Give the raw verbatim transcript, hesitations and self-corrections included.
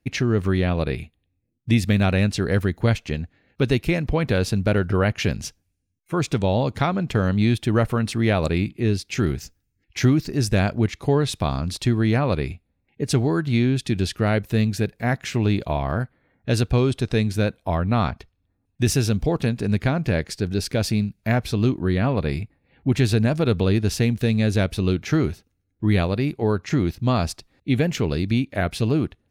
nature of reality. These may not answer every question, but they can point us in better directions. First of all, a common term used to reference reality is truth. Truth is that which corresponds to reality. It's a word used to describe things that actually are, as opposed to things that are not. This is important in the context of discussing absolute reality, which is inevitably the same thing as absolute truth. Reality or truth must eventually be absolute.